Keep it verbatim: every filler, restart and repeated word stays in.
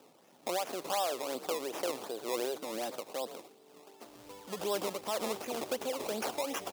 And watching cars on utility services where there is no natural filter. The Georgia Department of Transportation